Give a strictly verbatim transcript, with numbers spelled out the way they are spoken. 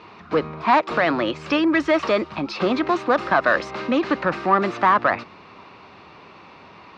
With pet-friendly, stain-resistant, and changeable slip covers made with performance fabric.